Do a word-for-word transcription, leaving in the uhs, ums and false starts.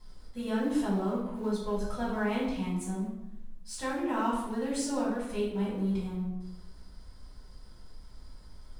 The young fellow, who was both clever and handsome, started off whithersoever fate might lead him.